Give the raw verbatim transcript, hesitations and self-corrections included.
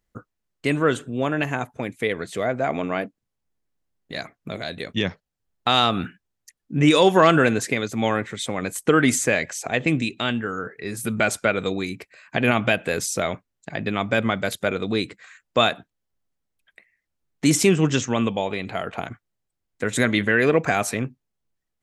Denver is one and a half point favorites. Do I have that one right? Yeah. Okay, I do. Yeah. Um, the over-under in this game is the more interesting one. It's thirty-six. I think the under is the best bet of the week. I did not bet this, so I did not bet my best bet of the week. But these teams will just run the ball the entire time. There's going to be very little passing.